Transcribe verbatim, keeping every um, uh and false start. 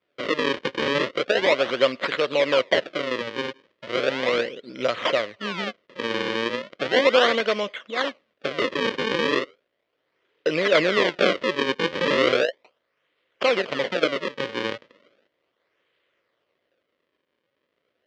אבל זה גם צריך להיות מאוד מאוד טקטי לעכשיו. אז בואו נדבר על המגמות. יאללה. אני אני לא רוצה להגיד לך משהו.